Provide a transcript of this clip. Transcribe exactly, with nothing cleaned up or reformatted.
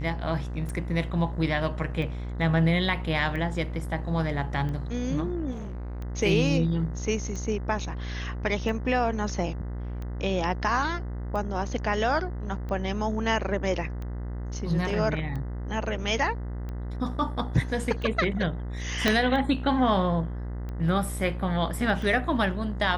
ay, tienes que tener como cuidado porque la manera en la que hablas ya te está como delatando, ¿no? Mm, sí, Sí, sí, sí, sí, pasa. Por ejemplo, no sé, eh, acá cuando hace calor nos ponemos una remera. Si yo una te digo r- remera. una remera, No sé qué es eso. Son algo así como, no sé, como, se me figura como algún tap